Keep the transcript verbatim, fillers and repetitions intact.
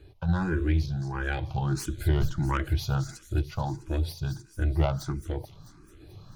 Another reason why Apple is superior to Microsoft, Littrell posted and grabbed some folks.